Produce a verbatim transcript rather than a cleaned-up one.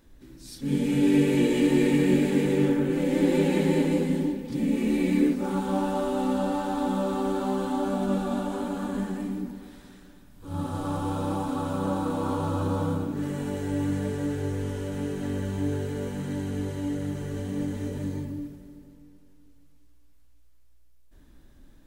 Spirit divine. Amen.